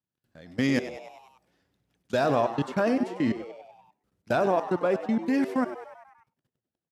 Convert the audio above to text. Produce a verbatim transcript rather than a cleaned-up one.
Amen. That ought to change you. That ought to make you different.